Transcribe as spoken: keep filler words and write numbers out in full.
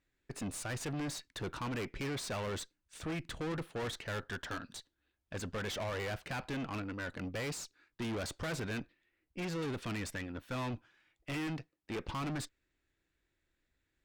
its incisiveness to accommodate Peter Sellers' three tour-de-force character turns. As a British R A F captain on an American base, the U S president, easily the funniest thing in the film, and the eponymous